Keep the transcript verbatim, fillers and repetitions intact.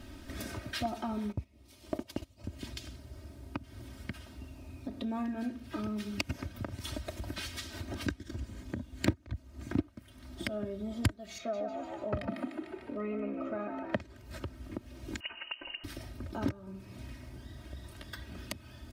But um, at the moment, um, so this is the shelf of random crap. Um,